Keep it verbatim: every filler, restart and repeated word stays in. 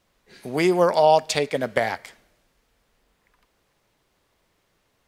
We were all taken aback.